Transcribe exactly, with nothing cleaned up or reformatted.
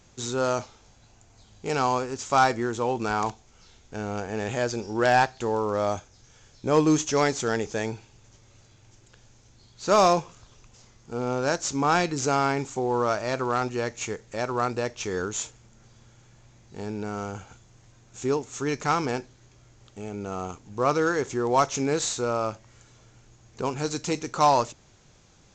Uh, you know, it's five years old now, uh, and it hasn't racked or uh, no loose joints or anything. So uh, that's my design for uh, Adirondack, cha Adirondack chairs, and uh, feel free to comment. And uh, brother, if you're watching this, uh, don't hesitate to call. If